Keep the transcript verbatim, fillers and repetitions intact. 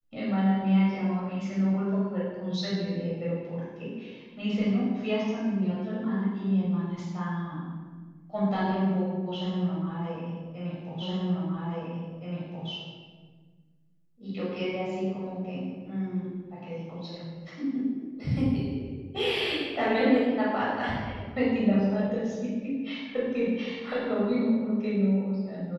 Hermana mía llamó y me dice, no vuelvo a coger punzas. Yo le dije, ¿pero por qué? Me dice, no, fui hasta donde mi otra hermana y mi hermana está contándole un poco cosas a mi mamá de, de mi esposo. De, de mi esposo. Y yo quedé así como que, "Mm, ¿para qué di consejo? Tal vez metí la pata. Metí la pata, sí, porque por lo mismo, porque no, o sea, no.